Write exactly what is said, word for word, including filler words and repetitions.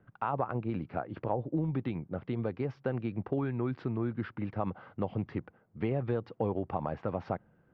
Aber Angelika, ich brauche unbedingt, nachdem wir gestern gegen Polen null zu null gespielt haben, noch einen Tipp. Wer wird Europameister? Was sagt